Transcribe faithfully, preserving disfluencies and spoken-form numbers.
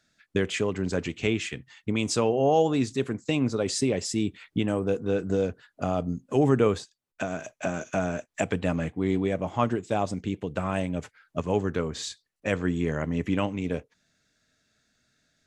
their children's education. I mean, so all these different things that I see, I see, you know, the, the, the um, overdose uh, uh, uh, epidemic. We, we have a hundred thousand people dying of, of overdose every year. I mean, if you don't need a,